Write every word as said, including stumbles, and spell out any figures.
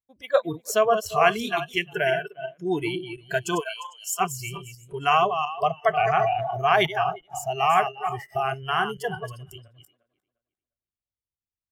सांस्कृतिक उत्सवथाली इत्यत्र पूरी, कचोरी, सब्जी, पुलाव, पर्पटः, रायता, सलाड्, मिष्टान्नानि च भवन्ति।